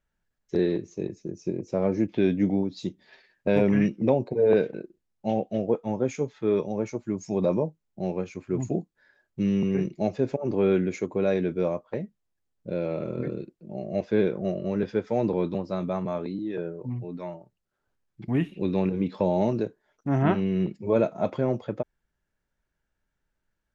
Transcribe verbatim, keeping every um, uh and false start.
C'est, c'est- c'est- c'est- ça rajoute euh, du goût aussi. Ok. Euh, donc, euh, on, on re- on réchauffe, euh, on réchauffe le four d'abord. On réchauffe le Mhm. four. Ok. Hum, on fait fondre le chocolat et le beurre après. Oui. Euh, on, on fait, on, on les fait fondre dans un bain-marie euh, Mhm. ou dans, Oui. ou dans le micro-ondes. Mhm. Hum, voilà. Après, on prépare